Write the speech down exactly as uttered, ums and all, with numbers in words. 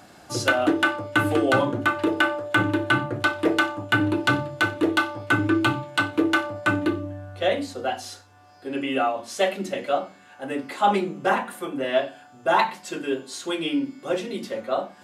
Sa, four. Okay, so that's going to be our second tekka, and then coming back from there, back to the swinging bhajani tekka.